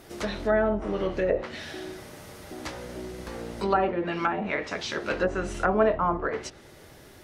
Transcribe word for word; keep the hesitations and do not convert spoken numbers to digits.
The brown's a little bit lighter than my hair texture, but this is, I want it ombre.